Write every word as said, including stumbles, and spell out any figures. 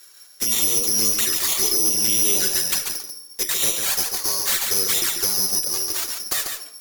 These locomotives were all nearly identical, except for the parts versus grounded ones.